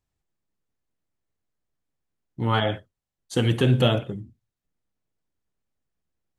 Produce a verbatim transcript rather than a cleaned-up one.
Ouais, ça m'étonne pas.